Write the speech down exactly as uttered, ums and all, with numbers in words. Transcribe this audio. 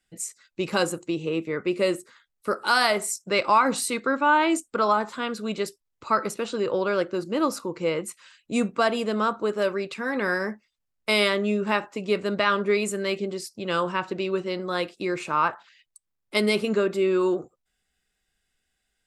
because of behavior, because for us, they are supervised, but a lot of times we just part, especially the older, like those middle school kids, you buddy them up with a returner and you have to give them boundaries and they can just, you know, have to be within like earshot and they can go do